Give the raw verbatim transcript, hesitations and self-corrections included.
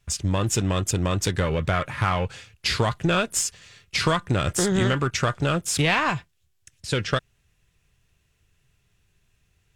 months and months and months ago about how truck nuts, truck nuts, mm-hmm. you remember truck nuts? Yeah. So truck